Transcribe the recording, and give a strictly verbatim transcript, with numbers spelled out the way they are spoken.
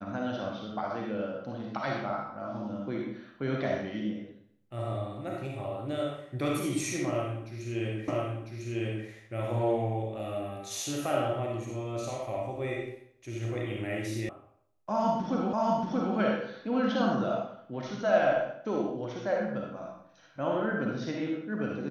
两三个小时把这个东西搭一搭，然后呢会会有感觉一点。啊，那挺好的。那你都自己去吗？就是嗯，就是然后呃，吃饭的话，你说烧烤会不会就是会引来一些？啊，不会不啊，不会不会，因为是这样子的，我是在就我是在日本嘛，然后日本这些地日本这个